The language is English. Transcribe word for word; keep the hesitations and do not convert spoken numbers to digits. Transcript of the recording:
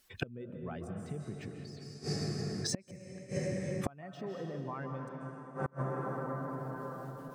amid rising temperatures. Second, financial and environmental